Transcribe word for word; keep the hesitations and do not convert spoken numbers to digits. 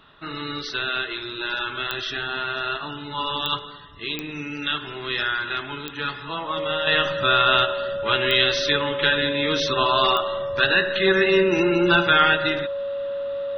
إلا ما شاء الله إنه يعلم الجهر وما يخفى ونيسرك لليسرى فذكر إن نفعت